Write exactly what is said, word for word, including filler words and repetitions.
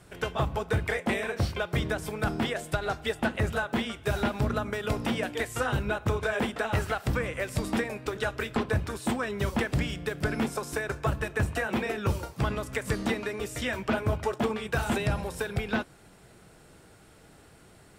Va a poder creer, la vida es una fiesta, la fiesta es la vida, el amor la melodía que sana toda herida, es la fe, el sustento y abrigo de tu sueño, que pide permiso ser parte de este anhelo, manos que se tienden y siembran oportunidad, seamos el milagro.